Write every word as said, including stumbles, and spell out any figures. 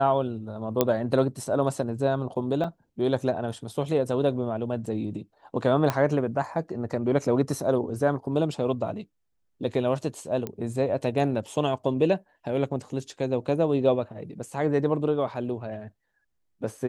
الموضوع ده. يعني انت لو جيت تساله مثلا ازاي اعمل قنبله، بيقول لك لا انا مش مسموح لي ازودك بمعلومات زي دي. وكمان من الحاجات اللي بتضحك ان كان بيقول لك لو جيت تساله ازاي اعمل قنبله مش هيرد عليك، لكن لو رحت تساله ازاي اتجنب صنع القنبله هيقول لك ما تخلطش كذا وكذا ويجاوبك عادي. بس حاجه زي دي برضو رجعوا حلوها يعني. بس